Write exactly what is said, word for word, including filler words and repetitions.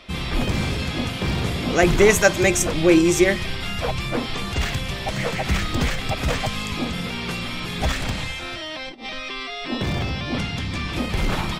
Like this, that makes it way easier.